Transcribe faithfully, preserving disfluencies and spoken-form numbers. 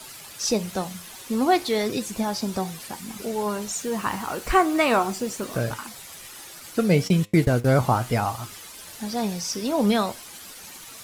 限动，你们会觉得一直跳限动很烦吗？我是还好，看内容是什么吧，就没兴趣的都会滑掉啊。好像也是，因为我没有